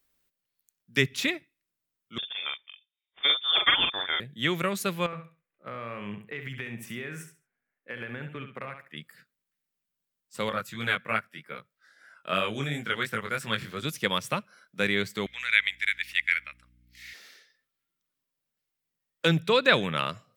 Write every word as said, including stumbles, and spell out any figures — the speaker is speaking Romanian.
De ce? Eu vreau să vă um, evidențiez elementul practic sau rațiunea practică. Uh, unii dintre voi s-ar putea să mai fi văzut schema asta, dar este o bună reamintire de fiecare dată. Întotdeauna